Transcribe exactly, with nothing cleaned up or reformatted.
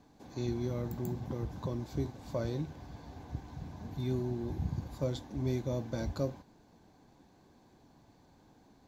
avr-root.config file, you first make a backup